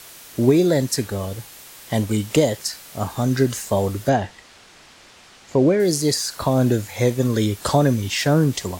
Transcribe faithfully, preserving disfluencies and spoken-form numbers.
we lend to God, and we get a hundredfold back. For where is this kind of heavenly economy shown to us?